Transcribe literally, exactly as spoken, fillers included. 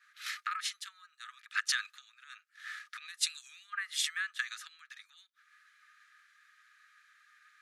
따로 신청은 여러분께 받지 않고 오늘은 동네 친구 응원해주시면 저희가 선물 드리고